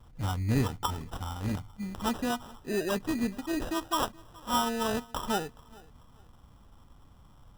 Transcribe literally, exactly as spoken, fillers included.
啊，没有口才。嗯，他说我我自己不会说话啊，我口